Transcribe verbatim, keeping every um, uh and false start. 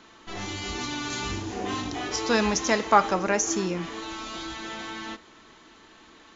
стоимость альпака в россии